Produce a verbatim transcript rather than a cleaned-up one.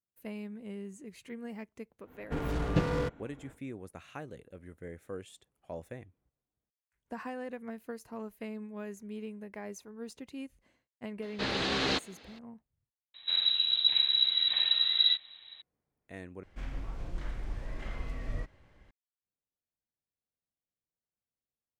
Fame is extremely hectic, but very fun. What did you feel was the highlight of your very first Hall of Fame? The highlight of my first Hall of Fame was meeting the guys from Rooster Teeth and getting to be this panel. And what...